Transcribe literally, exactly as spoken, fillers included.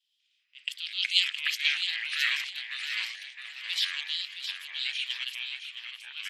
Estos dos días que me he estado ahí, sobre todo, sobre todo,